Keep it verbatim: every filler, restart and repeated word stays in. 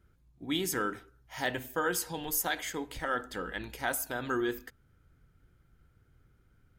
Wizard had the first homosexual character and cast member with